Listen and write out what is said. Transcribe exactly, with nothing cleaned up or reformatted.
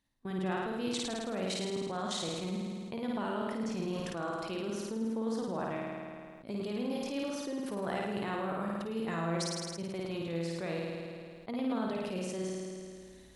One drop of each preparation well shaken in a bottle containing twelve tablespoonfuls of water, and giving a tablespoonful every hour or three hours if the danger is great, and in milder cases,